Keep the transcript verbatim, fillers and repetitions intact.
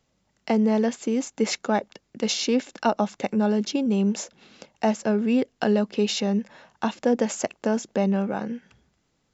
analysts described the shift out of technology names as A reallocation after the sector's banner run